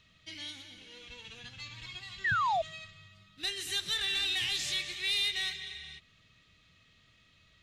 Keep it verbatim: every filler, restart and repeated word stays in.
من صغرنا العشق بينا